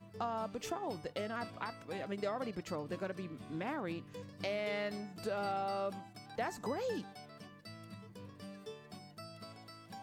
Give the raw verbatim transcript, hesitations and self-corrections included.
uh, betrothed, and I, I, I mean, they're already betrothed. They're going to be married, and uh, that's great.